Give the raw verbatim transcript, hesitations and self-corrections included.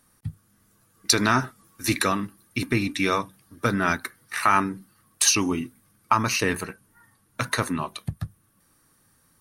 Dyna ddigon i beidio bynnag rhan trwy, am y llyfr, y cyfnod.